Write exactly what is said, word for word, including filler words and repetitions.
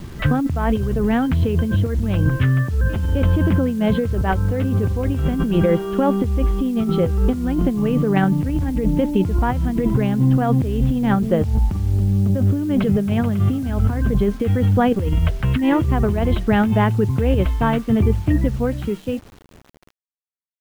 Plump body with a round shape and short wings. It typically measures about thirty to forty centimeters, twelve to sixteen inches, in length and weighs around three hundred fifty to five hundred grams, twelve to eighteen ounces. The plumage of the male and female partridges differs slightly. Males have a reddish-brown back with grayish sides and a distinctive horseshoe shape.